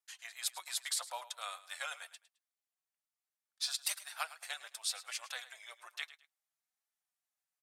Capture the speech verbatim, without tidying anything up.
He, he, sp he speaks about uh, the helmet. He says, take the helmet to salvation. What are you doing? You are protected.